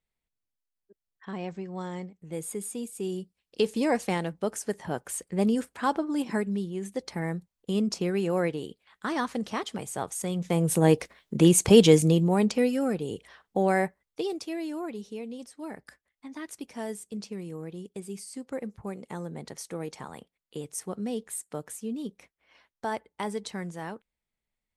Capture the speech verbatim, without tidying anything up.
Hi, everyone. This is Cece. If you're a fan of books with hooks, then you've probably heard me use the term interiority. I often catch myself saying things like, these pages need more interiority, or the interiority here needs work. And that's because interiority is a super important element of storytelling. It's what makes books unique. But as it turns out,